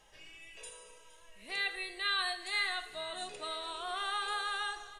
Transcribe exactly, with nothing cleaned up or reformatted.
Every now and then I fall apart.